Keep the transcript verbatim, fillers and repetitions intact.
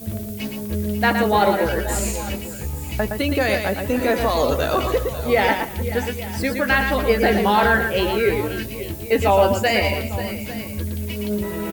That's a lot of words. I think I, I think I follow though. Yeah, just Supernatural is a modern A U, is all I'm saying.